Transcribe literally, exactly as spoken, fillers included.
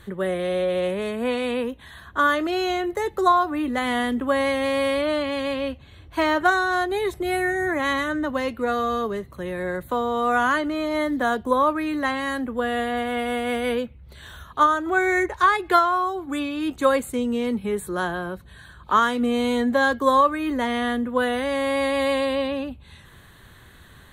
way. I'm in the glory land way. Heaven is nearer and the way groweth clear, for I'm in the glory land way. Onward I go, rejoicing in his love. I'm in the glory land way.